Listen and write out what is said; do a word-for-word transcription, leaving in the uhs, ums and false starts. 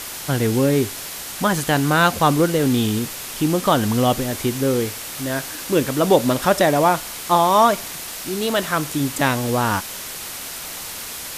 อะไรเว้ยมหัศจรรย์มากความรวดเร็วนี้ที่เมื่อก่อนมึงรอเป็นอาทิตย์เลยนะเหมือนกับระบบมันเข้าใจแล้วว่าอ๋อนี่มันทำจริงจังว่ะ